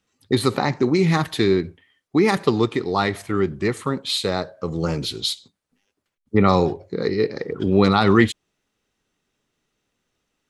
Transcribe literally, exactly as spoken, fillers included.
is the fact that we have to we have to look at life through a different set of lenses. You know, when I reach